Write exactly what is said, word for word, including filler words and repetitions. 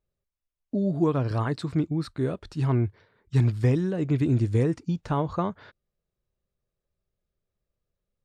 unhurer Reiz auf mich ausgeübt. Ich habe ich Wellen irgendwie in die Welt eintauchen.